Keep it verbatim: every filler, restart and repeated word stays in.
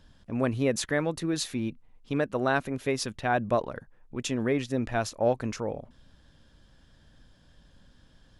And when he had scrambled to his feet, he met the laughing face of Tad Butler, which enraged him past all control.